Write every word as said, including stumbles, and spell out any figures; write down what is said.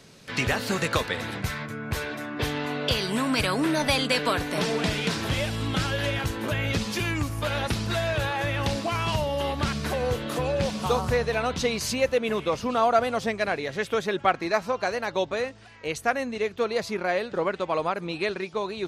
Partidazo de COPE. El número uno del deporte. doce de la noche y siete minutos, una hora menos en Canarias. Esto es el Partidazo, Cadena COPE. Están en directo Elías Israel, Roberto Palomar, Miguel Rico, Guillo